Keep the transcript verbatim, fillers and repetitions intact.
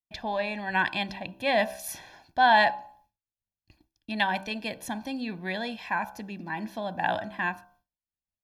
toy and we're not anti-gifts, but you know, I think it's something you really have to be mindful about and have